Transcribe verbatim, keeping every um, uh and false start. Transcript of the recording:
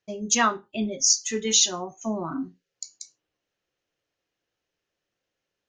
jump in its traditional form.